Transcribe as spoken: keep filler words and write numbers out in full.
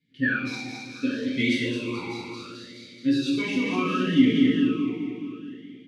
cast the Base Ball As a special honor to you,